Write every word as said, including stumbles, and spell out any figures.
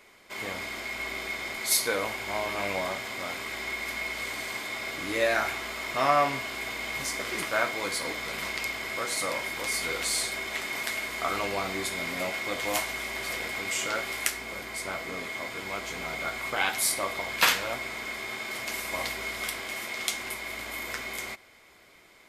Yeah. Still, I don't know what, but yeah. Um, let's get these bad boys open. First off, what's this? I don't know why I'm using a nail clipper to open shit, but it's not really helping much, and I got crap stuck on here. Fuck.